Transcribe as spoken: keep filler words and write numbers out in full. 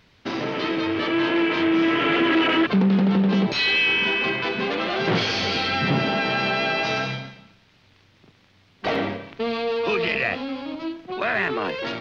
Who did that? Where am I?